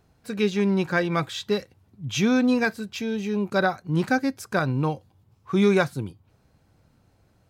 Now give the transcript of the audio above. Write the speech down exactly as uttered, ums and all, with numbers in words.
下旬に開幕してじゅうにがつ中旬からにかげつかんの冬休み、